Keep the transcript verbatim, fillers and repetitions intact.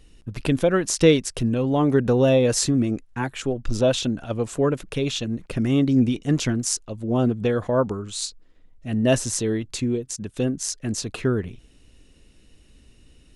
But the Confederate States can no longer delay assuming actual possession of a fortification commanding the entrance of one of their harbors and necessary to its defense and security.